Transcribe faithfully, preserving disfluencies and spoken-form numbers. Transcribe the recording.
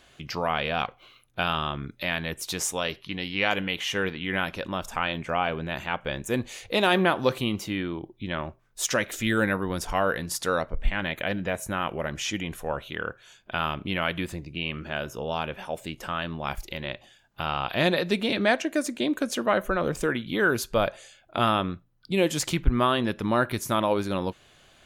dry up. Um, and it's just like, you know, you got to make sure that you're not getting left high and dry when that happens. And, and I'm not looking to, you know, strike fear in everyone's heart and stir up a panic. I, that's not what I'm shooting for here. Um, you know, I do think the game has a lot of healthy time left in it. Uh, and the game, Magic as a game could survive for another thirty years, but, um, you know, just keep in mind that the market's not always going to look